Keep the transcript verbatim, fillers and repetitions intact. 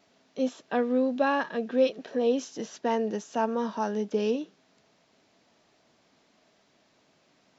is Aruba a great place to spend the summer holiday